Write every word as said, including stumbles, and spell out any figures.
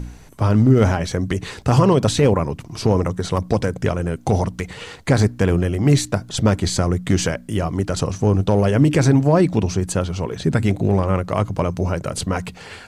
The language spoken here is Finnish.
vähän myöhäisempi, tai Hanoita seurannut Suomi Rockin sellainen potentiaalinen kohortti käsittelyyn, eli mistä Smackissa oli kyse ja mitä se olisi voinut olla, ja mikä sen vaikutus itse asiassa oli. Sitäkin kuullaan aika, aika paljon puheita, että Smack